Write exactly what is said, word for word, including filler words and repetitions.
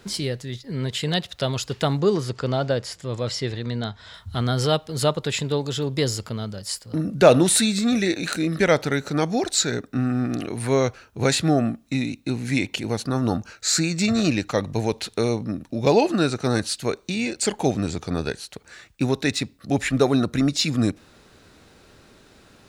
отвеч... начинать, потому что там было законодательство во все времена, а на Зап... Запад очень долго жил без законодательства. Да, ну соединили их императоры-иконоборцы в восьмом веке в основном, соединили как бы вот уголовное законодательство и церковное законодательство. И вот эти, в общем, довольно примитивные